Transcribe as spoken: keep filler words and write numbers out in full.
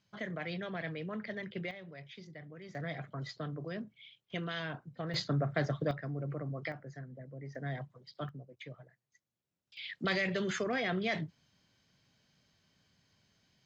Barino mara میمون کردن که بیایم و یک چیزی درباره زنای افغانستان بگویم که ما تونستم به فضل خدا که امور برو ما گپ بزنم درباره زنای افغانستان که ما به چه حالت است. مگر در شورای امنیت